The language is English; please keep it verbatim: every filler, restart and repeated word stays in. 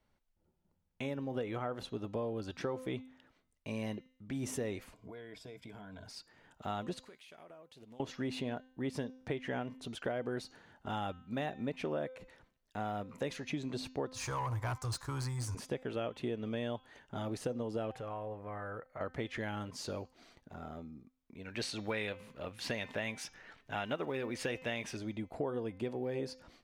animal that you harvest with a bow as a trophy. And be safe. Wear your safety harness. Um, just a quick shout out to the most recent, recent Patreon subscribers. Uh, Matt Michalek. Um, thanks for choosing to support the show, and I got those koozies and stickers out to you in the mail. Uh, we send those out to all of our, our Patreons, so um, you know, just as a way of, of saying thanks. Uh, another way that we say thanks is we do quarterly giveaways.